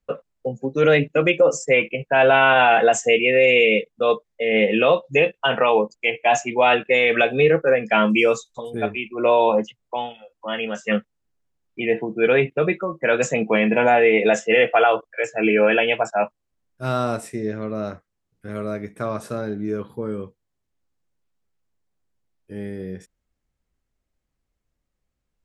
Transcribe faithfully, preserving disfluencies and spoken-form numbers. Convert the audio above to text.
un futuro distópico, sé que está la, la serie de Doc- eh, Love, Death and Robots, que es casi igual que Black Mirror, pero en cambio son Sí. capítulos hechos con, con animación. Y de futuro distópico, creo que se encuentra la de la serie de Fallout, que salió el año pasado. Ah, sí, es verdad. Es verdad que está basada en el videojuego. Eh,